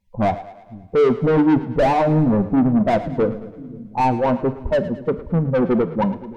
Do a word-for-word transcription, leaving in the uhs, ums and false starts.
There is no use drawling or beating about the bush. I want this peasant to premeditated at once.